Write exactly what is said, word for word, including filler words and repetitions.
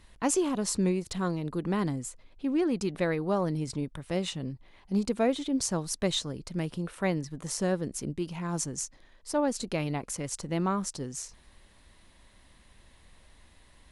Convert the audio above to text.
As he had a smooth tongue and good manners, he really did very well in his new profession, and he devoted himself specially to making friends with the servants in big houses, so as to gain access to their masters.